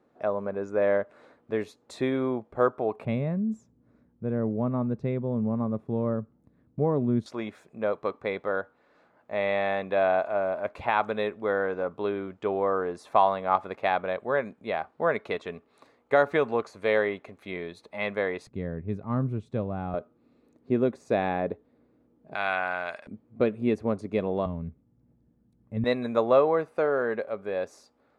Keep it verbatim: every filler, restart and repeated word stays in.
element is there. There's two purple cans that are one on the table and one on the floor. More loose leaf notebook paper. And uh, a, a cabinet where the blue door is falling off of the cabinet. We're in, yeah, we're in a kitchen. Garfield looks very confused and very scared. His arms are still out. He looks sad. Uh, but he is once again alone. And then in the lower third of this,